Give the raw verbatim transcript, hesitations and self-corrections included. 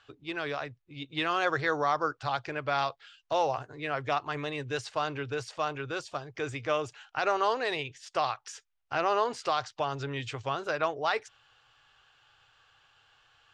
you know, I, you don't ever hear Robert talking about, oh, you know, I've got my money in this fund or this fund or this fund, because he goes, I don't own any stocks. I don't own stocks, bonds, and mutual funds. I don't like